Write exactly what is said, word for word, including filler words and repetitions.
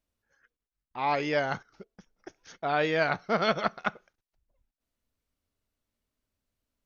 Ah, yeah. Ah, yeah.